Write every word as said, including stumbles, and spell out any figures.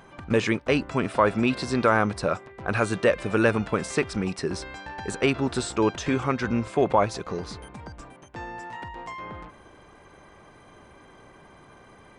measuring eight point five meters in diameter and has a depth of eleven point six meters, is able to store two hundred four bicycles.